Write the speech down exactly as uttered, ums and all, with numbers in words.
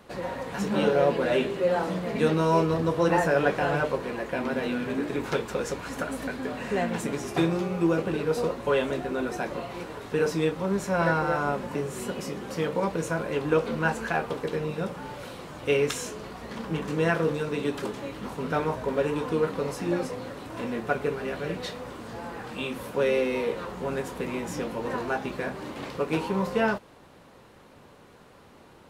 Así que yo lo hago por ahí. Yo no, no, no podría sacar la cámara porque en la cámara y obviamente el trípode y todo eso cuesta bastante. Claro. Así que si estoy en un lugar peligroso, obviamente no lo saco. Pero si me pones a pensar, si, si me pongo a pensar, el vlog más hardcore que he tenido es mi primera reunión de YouTube. Nos juntamos con varios youtubers conocidos en el Parque María Reich y fue una experiencia un poco traumática porque dijimos ya,